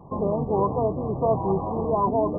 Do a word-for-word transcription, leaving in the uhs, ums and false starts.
全国各地收集资料或